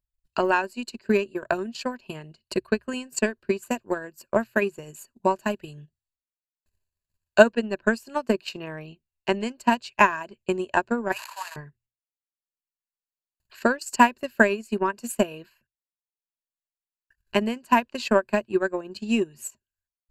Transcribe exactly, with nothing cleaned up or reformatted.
allows you to create your own shorthand to quickly insert preset words or phrases while typing. Open the Personal Dictionary and then touch Add in the upper right corner. First, type the phrase you want to save, and then type the shortcut you are going to use.